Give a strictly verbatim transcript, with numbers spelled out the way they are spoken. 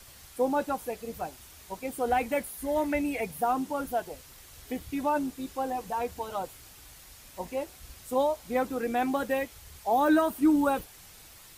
so much of sacrifice. Okay, so like that, so many examples are there. fifty-one people have died for us. Okay, so we have to remember that all of you who have